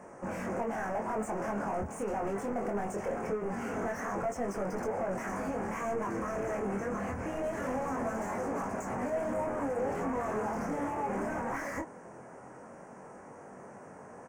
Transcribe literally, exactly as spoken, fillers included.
ปัญหาและความสำคัญของสิ่งเหล่านี้ที่มันกำลังจะเกิดขึ้นนะคะก็เชิญชวนทุกๆคนค่ะเห็นแทนแบบมาอะไรอย่างนี้จะมาแฮปปี้ไหมคะว่ามาแล้วคือแบบได้ร่วมมือทำงานแล้วเพื่อโลก